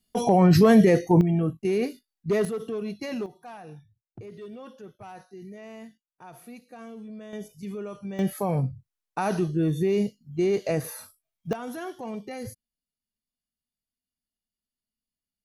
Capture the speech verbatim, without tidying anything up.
conjoint des communautés, des autorités locales et de notre partenaire African Women's Development Fund, A W D F. Dans un contexte